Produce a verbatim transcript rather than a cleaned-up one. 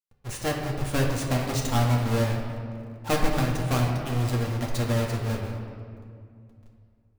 Instead, I prefer to spend this time on the road, helping them to find easier and better ways of living.